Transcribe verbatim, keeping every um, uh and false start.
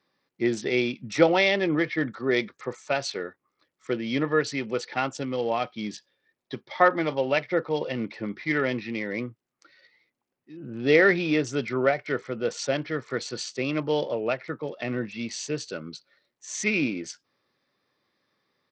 is a Joanne and Richard Grigg professor for the University of Wisconsin-Milwaukee's Department of Electrical and Computer Engineering. There he is the director for the Center for Sustainable Electrical Energy Systems, C E E S.